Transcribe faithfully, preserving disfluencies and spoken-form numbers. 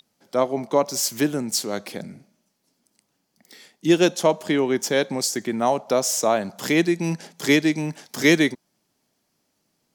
darum, Gottes Willen zu erkennen. Ihre Top-Priorität musste genau das sein. Predigen, predigen, predigen.